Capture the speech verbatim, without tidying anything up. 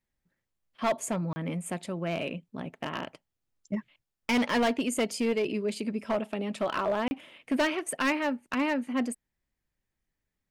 help someone in such a way like that. Yeah. And I like that you said too that you wish you could be called a financial ally, because I have I have I have had to